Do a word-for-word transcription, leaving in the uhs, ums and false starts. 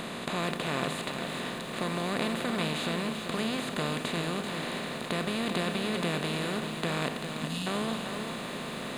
podcast. For more information, please go to w w w dot